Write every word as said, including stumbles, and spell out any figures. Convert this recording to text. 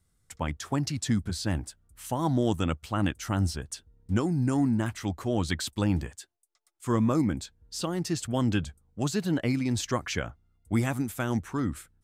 by twenty-two percent, far more than a planet transit. No known natural cause explained it. For a moment, scientists wondered, was it an alien structure? We haven't found proof,